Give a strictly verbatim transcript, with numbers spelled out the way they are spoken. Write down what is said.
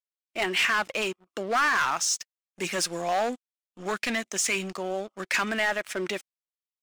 and have a blast because we're all working at the same goal. We're coming at it from different